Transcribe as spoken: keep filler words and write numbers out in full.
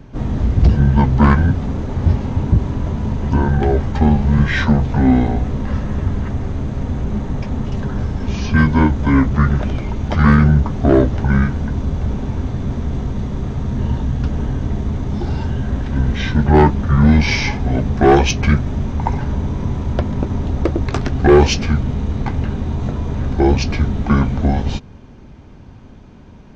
in the bin. Then after we should uh, see that they've been cleaned properly. You should not use uh, plastic plastic plastic papers.